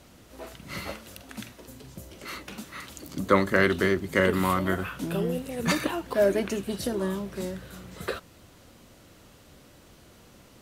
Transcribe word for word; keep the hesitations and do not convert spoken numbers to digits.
Don't carry the baby, carry the monitor. Go in there, look how cool. They just be chilling, I don't care.